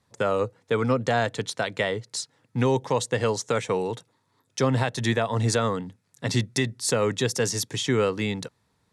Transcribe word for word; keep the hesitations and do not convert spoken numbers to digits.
Though they would not dare touch that gate, nor cross the hill's threshold. John had to do that on his own, and he did so just as his pursuer leaned